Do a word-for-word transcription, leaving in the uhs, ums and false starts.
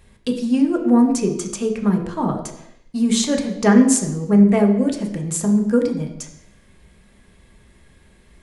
If you wanted to take my part, you should have done so when there would have been some good in it.